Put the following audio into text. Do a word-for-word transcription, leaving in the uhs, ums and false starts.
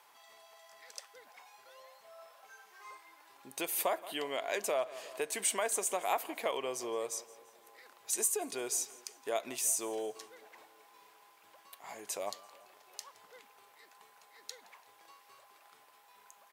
The fuck, Junge, Alter. Der Typ schmeißt das nach Afrika oder sowas. Was ist denn das? Ja, nicht so. Alter.